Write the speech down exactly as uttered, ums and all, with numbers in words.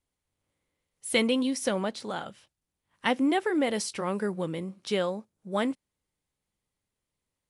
Sending you so much love. I've never met a stronger woman, Jill. One